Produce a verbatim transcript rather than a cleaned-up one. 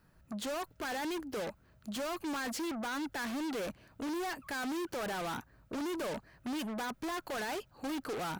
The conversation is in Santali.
ᱡᱚᱜᱽ ᱯᱟᱨᱟᱱᱤᱠ ᱫᱚ ᱡᱚᱜᱽ ᱢᱟᱹᱡᱷᱤ ᱵᱟᱝ ᱛᱟᱦᱮᱱ ᱨᱮ ᱩᱱᱤᱭᱟᱜ ᱠᱟᱹᱢᱤᱭ ᱛᱚᱨᱟᱣᱟ᱾ ᱩᱱᱤ ᱫᱚ ᱢᱤᱫ ᱵᱟᱯᱞᱟ ᱠᱚᱲᱟᱭ ᱦᱩᱭ ᱠᱚᱜᱼᱟ᱾